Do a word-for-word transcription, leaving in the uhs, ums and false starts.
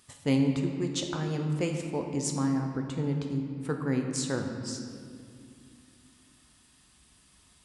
The thing to which I am faithful is my opportunity for great service.